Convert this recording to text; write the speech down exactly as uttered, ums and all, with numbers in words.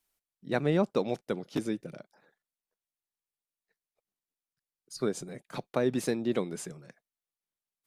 やめようと思っても気づいたら、そうですね。かっぱえびせん理論ですよね。